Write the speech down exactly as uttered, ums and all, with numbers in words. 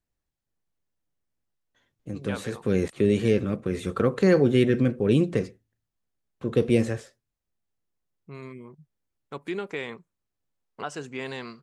Ya Entonces, veo. pues yo dije, no, pues yo creo que voy a irme por Intel. ¿Tú qué piensas? Mm, opino que haces bien en